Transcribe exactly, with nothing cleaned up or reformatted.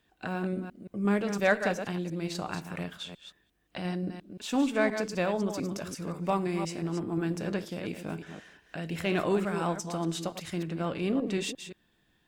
Um, maar dat werkt uiteindelijk meestal averechts. En soms werkt het wel omdat iemand echt heel erg bang is. En dan op het moment hè, dat je even uh, diegene overhaalt, dan stapt diegene er wel in. Dus